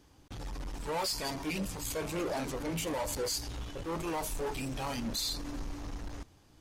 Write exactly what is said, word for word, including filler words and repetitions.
Ross campaigned for federal and provincial office a total of fourteen times.